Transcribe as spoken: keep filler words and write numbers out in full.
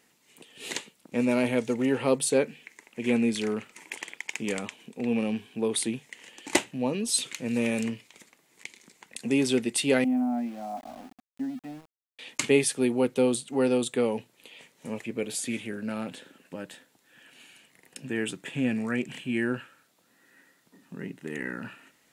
And then I have the rear hub set. Again, these are the uh, aluminum Losi ones. And then these are the T I N I uh, steering pins. Basically, what those where those go. I don't know if you better see it here or not, but there's a pin right here, right there.